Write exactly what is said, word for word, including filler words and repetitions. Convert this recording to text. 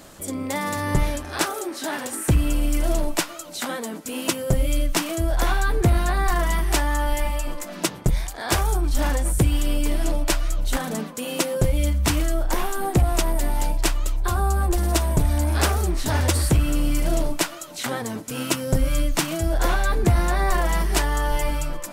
Tonight, I'm tryna see you, tryna be with you all night. I'm tryna see you, tryna be with you all night, all night. I'm tryna see you, tryna be with you all night.